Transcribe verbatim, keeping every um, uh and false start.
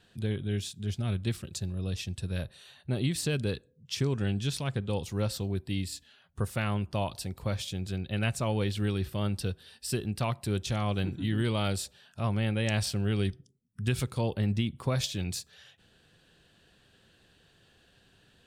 There, there's there's not a difference in relation to that. Now, you've said that children, just like adults, wrestle with these profound thoughts and questions, and, and that's always really fun to sit and talk to a child, and you realize, oh man, they ask some really difficult and deep questions.